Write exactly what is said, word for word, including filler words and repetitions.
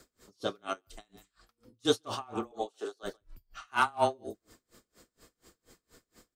seven out of ten. Just a Hagoromo shit is like, how